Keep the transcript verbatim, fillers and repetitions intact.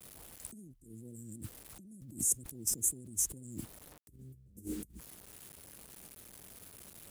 Autóvolán, a megbízható sofőriskola.